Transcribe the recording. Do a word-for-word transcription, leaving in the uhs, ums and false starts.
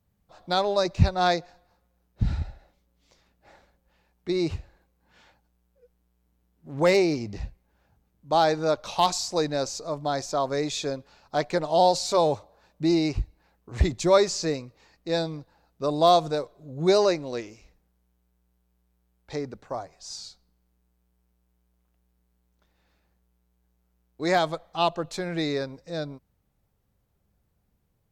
Not only can I be weighed by the costliness of my salvation, I can also be rejoicing in the love that willingly paid the price. We have an opportunity in, in